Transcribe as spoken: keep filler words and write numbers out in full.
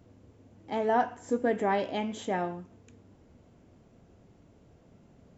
Alcott Superdry and Shell